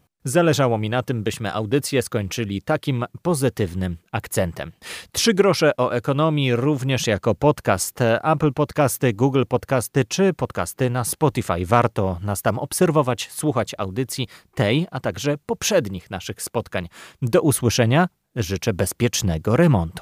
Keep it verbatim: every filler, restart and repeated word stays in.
Zależało mi na tym, byśmy audycję skończyli takim pozytywnym akcentem. Trzy grosze o ekonomii również jako podcast. Apple Podcasty, Google Podcasty czy podcasty na Spotify. Warto nas tam obserwować, słuchać audycji tej, a także poprzednich naszych spotkań. Do usłyszenia. Życzę bezpiecznego remontu.